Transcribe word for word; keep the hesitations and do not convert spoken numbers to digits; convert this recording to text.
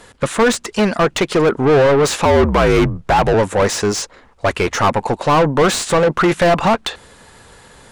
The first inarticulate roar was followed by a babble of voices, like a tropical cloud bursts on a prefab hut.